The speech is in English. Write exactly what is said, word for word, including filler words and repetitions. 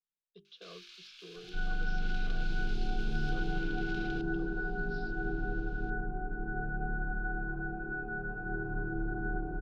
It tells the story of a psychiatrist suffering with mental illness.